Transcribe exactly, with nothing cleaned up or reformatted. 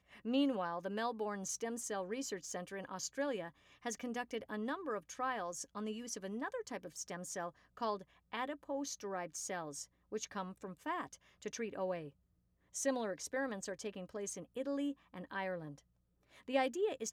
Meanwhile, the Melbourne Stem Cell Research Centre in Australia has conducted a number of trials on the use of another type of stem cell called adipose-derived cells, which come from fat, to treat O A. Similar experiments are taking place in Italy and Ireland. The idea is